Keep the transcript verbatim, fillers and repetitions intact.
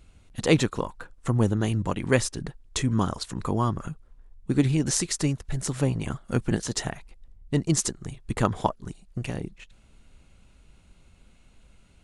At eight o'clock, from where the main body rested, two miles from Coamo, we could hear the sixteenth Pennsylvania open its attack, and instantly become hotly engaged.